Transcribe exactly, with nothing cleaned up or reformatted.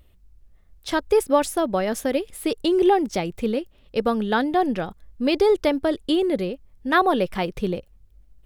ଛତିଶ ବର୍ଷ ବୟସରେ ସେ ଇଂଲଣ୍ଡ ଯାଇଥିଲେ ଏବଂ ଲଣ୍ଡନର ମିଡିଲ୍ ଟେମ୍ପଲ୍ ଇନ୍‌ରେ ନାମ ଲେଖାଇଥିଲେ ।